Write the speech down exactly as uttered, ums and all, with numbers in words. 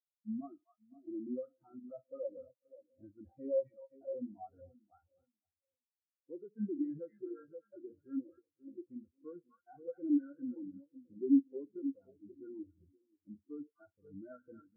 months in a New York Times bestseller and has been hailed as a modern classic. Fulkerson began her career as a journalist and became the first African-American woman to win Pulitzer Prize in journalism and the first African-American